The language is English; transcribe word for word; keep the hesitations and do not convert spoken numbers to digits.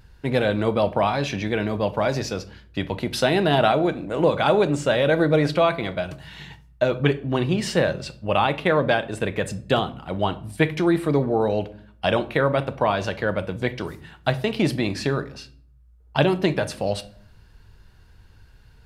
to get a Nobel Prize? Should you get a Nobel Prize? He says, people keep saying that. I wouldn't. Look, I wouldn't say it. Everybody's talking about it. Uh, but when he says, what I care about is that it gets done. I want victory for the world. I don't care about the prize. I care about the victory. I think he's being serious. I don't think that's false.